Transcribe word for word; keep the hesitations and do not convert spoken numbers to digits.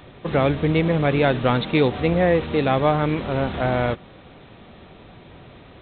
रावलपिंडी में हमारी आज ब्रांच की ओपनिंग है। इसके अलावा हम आ, आ,